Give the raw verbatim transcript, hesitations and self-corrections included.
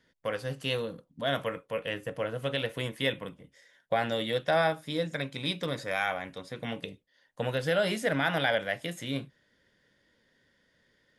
Por eso es que, bueno, por, por, este, por eso fue que le fui infiel, porque cuando yo estaba fiel, tranquilito, me se daba. Entonces, como que, como que se lo hice, hermano, la verdad es que sí.